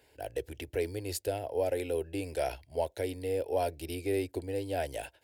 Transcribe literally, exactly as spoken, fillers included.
na Deputy Prime Minister wa Raila Odinga mwaka-inĩ wa ngiri igĩrĩ ikũmi na inyanya.